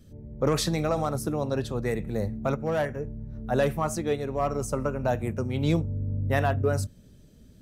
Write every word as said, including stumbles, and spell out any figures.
ഒരുപക്ഷെ നിങ്ങളെ മനസ്സിൽ വന്നൊരു ചോദ്യമായിരിക്കും അല്ലേ, പലപ്പോഴായിട്ട് ലൈഫ് മാസ്റ്റർ കഴിഞ്ഞ് ഒരുപാട് റിസൾട്ടൊക്കെ ഉണ്ടാക്കിയിട്ടും ഇനിയും ഞാൻ അഡ്വാൻസ്